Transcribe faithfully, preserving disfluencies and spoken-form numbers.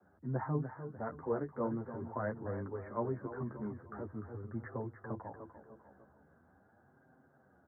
In the house, that poetic dullness and quiet reigned which always accompanies the presence of a betrothed couple.